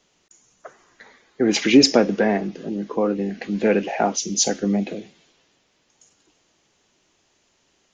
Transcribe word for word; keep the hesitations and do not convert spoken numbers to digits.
It was produced by the band and recorded in a converted house in Sacramento.